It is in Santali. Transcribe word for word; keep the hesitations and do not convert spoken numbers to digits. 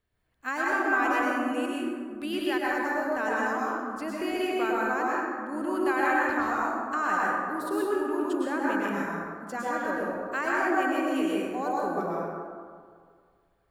ᱟᱭᱢᱟ ᱢᱟᱨᱮ ᱢᱚᱱᱫᱤᱨ, ᱵᱤᱨ ᱨᱟᱠᱷᱟ ᱫᱚᱦᱚ ᱛᱟᱞᱢᱟ, ᱡᱟᱹᱛᱤᱭᱟᱹᱨᱤ ᱵᱟᱜᱽᱣᱟᱱ, ᱵᱩᱨᱩ ᱫᱟᱬᱟᱱ ᱴᱷᱟᱶ ᱟᱨ ᱩᱥᱩᱞ ᱵᱩᱨᱩ ᱪᱩᱲᱟᱹ ᱢᱮᱱᱟᱜᱼᱟ ᱡᱟᱦᱟᱸ ᱫᱚ ᱟᱭᱢᱟ ᱧᱮᱧᱮᱞᱤᱭᱟᱹᱭ ᱚᱨ ᱠᱚᱣᱟ ᱾